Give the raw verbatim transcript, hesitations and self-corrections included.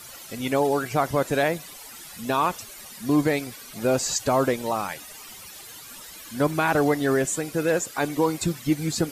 And you know what we're going to talk about today? Not moving the starting line. No matter when you're listening to this, I'm going to give you some